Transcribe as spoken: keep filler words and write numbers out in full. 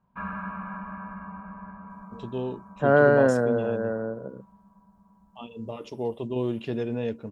Orta Doğu kültürü baskın yani. He. Aynen, daha çok Orta Doğu ülkelerine yakın.